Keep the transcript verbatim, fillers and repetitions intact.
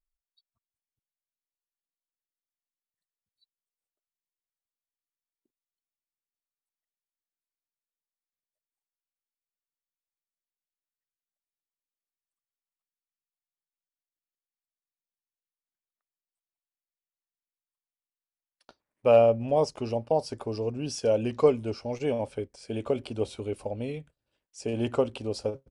Bah, moi, ce que j'en pense, c'est qu'aujourd'hui, c'est à l'école de changer, en fait. C'est l'école qui doit se réformer. C'est l'école qui doit s'adapter